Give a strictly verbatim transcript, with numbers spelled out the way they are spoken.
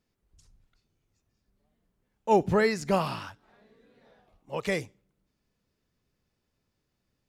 Oh, praise God. Okay.